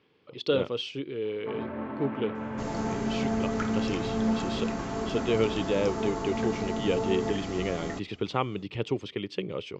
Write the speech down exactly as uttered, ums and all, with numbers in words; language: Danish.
I stedet ja. for at sy- øh, google øh, cykler, præcis. præcis. Så, så det, jeg hører sige, det er jo, det er jo, det er jo to synergier, det, det er ligesom yin og yang. De skal spille sammen, men de kan to forskellige ting også jo.